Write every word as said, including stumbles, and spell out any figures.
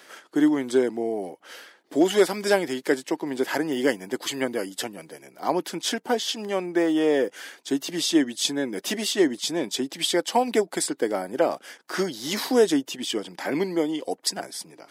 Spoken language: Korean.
그리고 이제 뭐 보수의 삼 대장이 되기까지 조금 이제 다른 얘기가 있는데 구십 년대와 이천 년대는 아무튼 칠, 팔십 년대의 제이티비씨의 위치는 티비씨의 위치는 제이티비씨가 처음 개국했을 때가 아니라 그 이후의 제이티비씨와 좀 닮은 면이 없진 않습니다.